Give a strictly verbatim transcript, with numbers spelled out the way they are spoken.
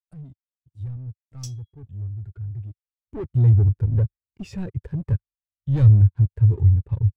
ꯑꯩ ꯌꯥꯝꯅ ꯇꯥꯡꯕ ꯄꯣꯠ ꯌꯣꯟꯕ ꯗꯨꯀꯥꯟꯗꯒꯤ ꯄꯣꯠ ꯂꯩꯕ ꯃꯇꯝꯗ ꯏꯁꯥ ꯏꯊꯟꯇ ꯌꯥꯝꯅ ꯍꯟꯊꯕ ꯑꯣꯏꯅ ꯐꯥꯎꯏ꯫